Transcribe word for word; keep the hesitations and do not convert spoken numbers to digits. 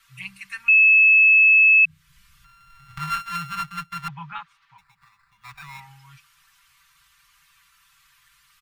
Dzięki temu wzrośnie tego bogactwo po prostu na tą